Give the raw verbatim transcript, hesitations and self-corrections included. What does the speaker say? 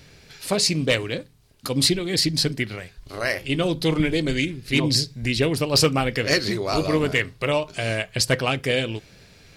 facin veure com si no haguessin sentit res. Res. I no ho tornarem a dir fins no. dijous de la setmana que ve. És igual. Ho prometem. Home. Però eh, està clar que